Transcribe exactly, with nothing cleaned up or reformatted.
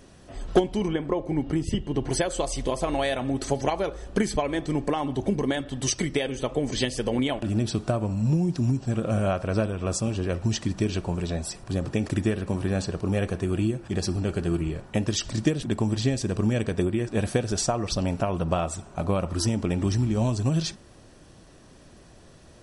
Contudo, lembrou que no princípio do processo a situação não era muito favorável, principalmente no plano do cumprimento dos critérios da convergência da União. A Guiné-Bissau estava muito, muito atrasada em relação a alguns critérios de convergência. Por exemplo, tem critérios de convergência da primeira categoria e da segunda categoria. Entre os critérios de convergência da primeira categoria refere-se a saldo orçamental da base. Agora, por exemplo, em dois mil e onze, nós